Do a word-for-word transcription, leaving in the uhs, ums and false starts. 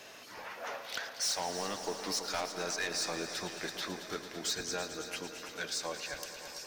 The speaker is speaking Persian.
سامان قدوس قبل از ارسال توپ به توپ بوسه زد و توپ ارسال کرد.